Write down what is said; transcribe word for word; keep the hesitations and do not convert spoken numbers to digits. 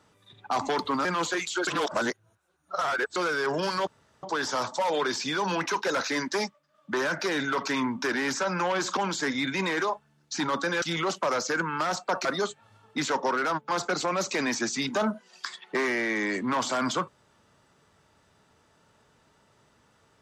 Afortunadamente no se hizo eso, ¿vale? Esto de uno, pues ha favorecido mucho que la gente vea que lo que interesa no es conseguir dinero, sino tener kilos para ser más precarios y socorrer a más personas que necesitan. Eh, nos han